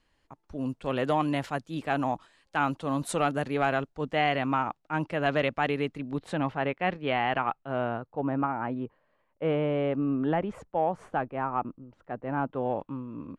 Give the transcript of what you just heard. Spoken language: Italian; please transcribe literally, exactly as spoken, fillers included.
appunto le donne faticano tanto non solo ad arrivare al potere, ma anche ad avere pari retribuzione o fare carriera, eh, come mai? E, mh, la risposta che ha scatenato mh,